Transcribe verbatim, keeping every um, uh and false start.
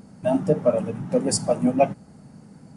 Para la victoria española.